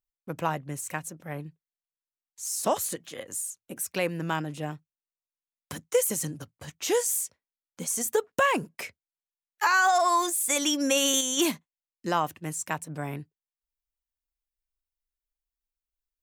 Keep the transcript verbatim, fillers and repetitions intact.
replied Miss Scatterbrain. Sausages, exclaimed the manager. But this isn't the butcher's. This is the bank. Oh, silly me, laughed Miss Scatterbrain.